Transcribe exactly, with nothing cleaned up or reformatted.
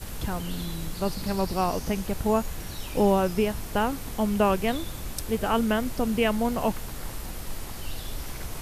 kan, vad som kan vara bra att tänka på och veta om dagen. Lite allmänt om demon och